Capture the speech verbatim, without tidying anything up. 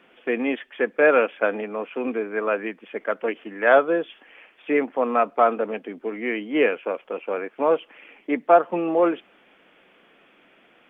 ασθενείς ξεπέρασαν οι νοσούντες δηλαδή τις εκατό χιλιάδες. Σύμφωνα πάντα με το Υπουργείο Υγείας αυτός ο αριθμός. Υπάρχουν μόλις